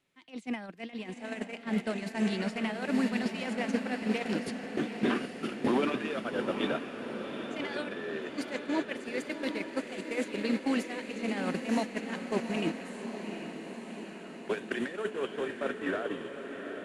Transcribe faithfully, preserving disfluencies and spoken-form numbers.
El senador de la Alianza Verde, Antonio Sanguino. Senador, muy buenos días, gracias por atendernos. Muy buenos días, María Camila. Senador, ¿usted cómo percibe este proyecto que hay que decirlo impulsa el senador demócrata Bob Menéndez? Pues primero yo soy partidario